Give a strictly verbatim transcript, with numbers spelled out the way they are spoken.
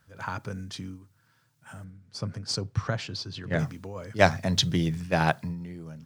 that happened to um, something so precious as your yeah. baby boy. Yeah, and to be that new and